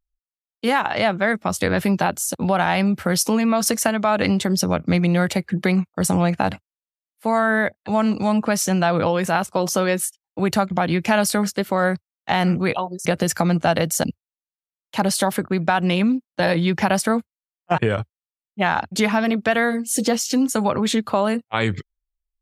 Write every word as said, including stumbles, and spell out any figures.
Yeah, yeah, very positive. I think that's what I'm personally most excited about in terms of what maybe neurotech could bring or something like that. For one one question that we always ask also is, we talked about your catastrophes before, and we always get this comment that it's a catastrophically bad name, the eucatastrophe. Yeah. Yeah. Do you have any better suggestions of what we should call it? I've